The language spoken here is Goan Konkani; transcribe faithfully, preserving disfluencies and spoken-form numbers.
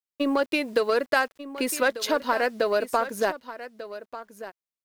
मतींत दवरतात की स्वच्छ भारत दवरपाक जाय.